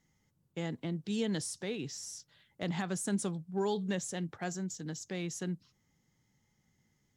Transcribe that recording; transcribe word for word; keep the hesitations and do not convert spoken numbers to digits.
and and be in a space and have a sense of worldness and presence in a space. And